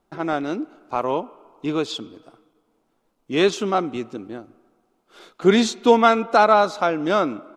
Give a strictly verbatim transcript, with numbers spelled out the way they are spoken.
하나는 바로 이것입니다. 예수만 믿으면, 그리스도만 따라 살면